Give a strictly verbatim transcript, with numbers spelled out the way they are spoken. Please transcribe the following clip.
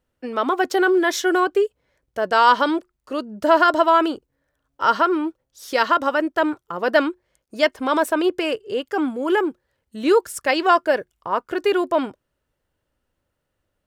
मम वचनं न शृणोति तदाहं क्रुद्धः भवामि। अहं ह्यः भवन्तं अवदं यत् मम समीपे एकं मूलं ल्यूक् स्कैवाकर् आकृतिरूपम्।